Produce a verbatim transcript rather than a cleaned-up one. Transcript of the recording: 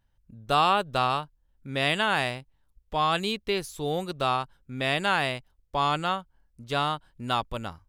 दाऽ दा मैह्‌ना ऐ पानी ते सोंग दा मैह्‌ना ऐ पाना जां नापना।